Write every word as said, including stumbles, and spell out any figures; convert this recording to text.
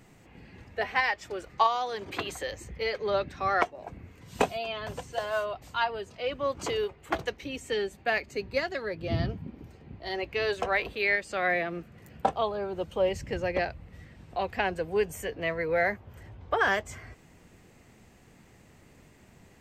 the hatch was all in pieces. It looked horrible. And so I was able to put the pieces back together again, and it goes right here. Sorry, I'm all over the place because I got all kinds of wood sitting everywhere. But